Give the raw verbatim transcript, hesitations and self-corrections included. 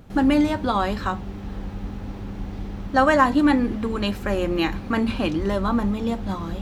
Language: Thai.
มันไม่เรียบร้อยครับแล้วเวลาที่มันดูในเฟรมเนี่ยมันเห็นเลยว่ามันไม่เรียบร้อย